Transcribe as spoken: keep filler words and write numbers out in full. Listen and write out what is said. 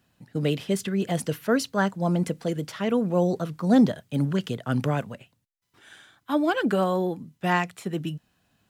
who made history as the first Black woman to play the title role of Glinda in Wicked on Broadway. I want to go back to the beginning.